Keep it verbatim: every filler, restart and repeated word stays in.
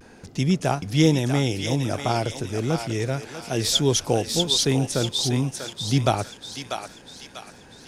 Attività viene meno una parte della fiera al suo scopo senza alcun dibattito.